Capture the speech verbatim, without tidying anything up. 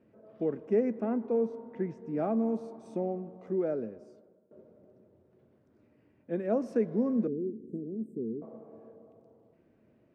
¿Por qué tantos cristianos son crueles? En el segundo